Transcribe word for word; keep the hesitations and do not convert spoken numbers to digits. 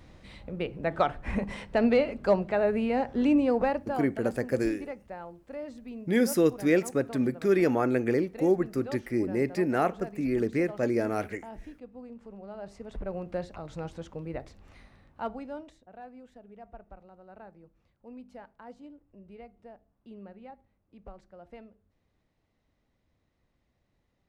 Bé, d'acord. També, com cada dia, línia oberta... குறிப்பிடத்தக்கது. New south Wales மற்றும் Victoria மாநிலங்களில் Covid தொற்றுக்கு நேற்று நாற்பத்தி ஏழு பேர் பலியானார்கள். Avui, doncs, la ràdio servirà per parlar de la ràdio. Un mitjà àgil, directe, immediat i pels que la fem